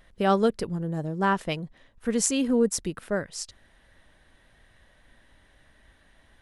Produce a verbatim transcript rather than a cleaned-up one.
They all looked at one another, laughing, for to see who would speak first.